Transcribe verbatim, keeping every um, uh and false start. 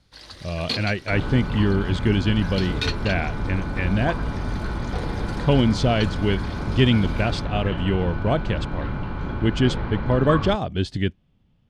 Uh, and I, I think you're as good as anybody at that. And, and that coincides with getting the best out of your broadcast partner, which is a big part of our job, is to get